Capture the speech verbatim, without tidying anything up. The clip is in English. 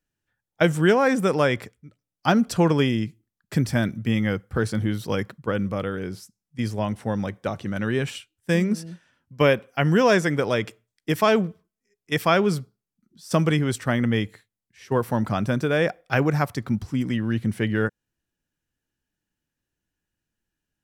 I've realized that like I'm totally content being a person whose like bread and butter is these long form like documentary-ish things. Mm-hmm. But I'm realizing that like if I if I was somebody who was trying to make short form content today, I would have to completely reconfigure